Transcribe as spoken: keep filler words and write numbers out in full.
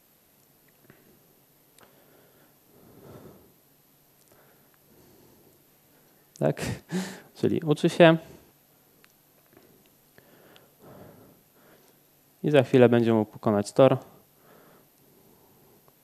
Tak, czyli uczy się i za chwilę będzie mógł pokonać tor.